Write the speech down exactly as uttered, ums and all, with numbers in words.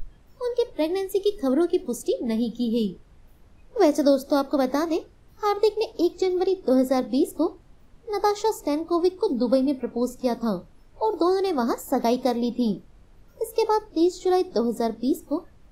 उनकी प्रेगनेंसी की खबरों की पुष्टि नहीं की है। वैसे दोस्तों आपको बता दें, हार्दिक ने एक जनवरी दो हज़ार बीस को नताशा स्टैनकोविक को दुबई में प्रपोज किया था और दोनों ने वहां सगाई कर ली थी। इसके बाद तीस जुलाई दो हज़ार बीस को